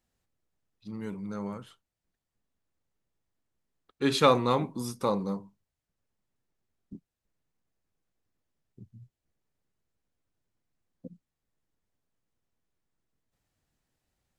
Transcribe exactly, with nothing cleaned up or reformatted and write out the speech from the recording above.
Bilmiyorum ne var. Eş anlam, zıt anlam.